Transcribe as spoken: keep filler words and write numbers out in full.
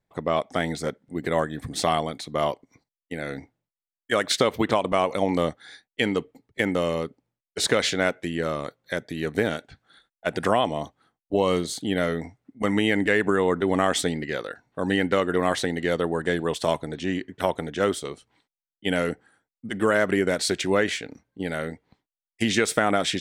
about things that we could argue from silence about, you know, like stuff we talked about on the in the in the discussion at the uh, at the event at the drama was, you know, when me and Gabriel are doing our scene together, or me and Doug are doing our scene together, where Gabriel's talking to G, talking to Joseph, you know, the gravity of that situation. You know, he's just found out she